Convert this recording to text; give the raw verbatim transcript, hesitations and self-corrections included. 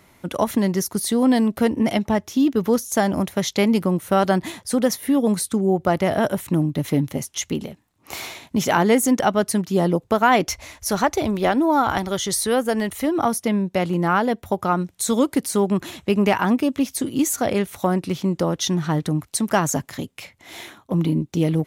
und offenen Diskussionen könnten Empathie, Bewusstsein und Verständigung fördern, so das Führungsduo bei der Eröffnung der Filmfestspiele. Nicht alle sind aber zum Dialog bereit. So hatte im Januar ein Regisseur seinen Film aus dem Berlinale-Programm zurückgezogen, wegen der angeblich zu Israel freundlichen deutschen Haltung zum Gazakrieg. Um den Dialog